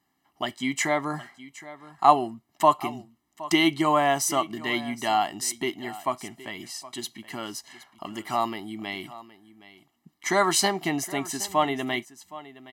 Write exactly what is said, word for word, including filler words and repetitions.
Like you, Trevor, like you, Trevor, I will fucking, I will fucking dig your ass dig up the day you die and spit in your fucking face just because of the comment you made. Trevor Simpkins thinks it's funny to make